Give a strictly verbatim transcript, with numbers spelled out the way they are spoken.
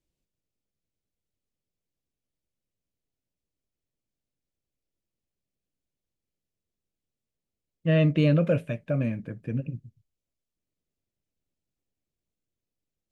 Entiendo perfectamente. Entiendo.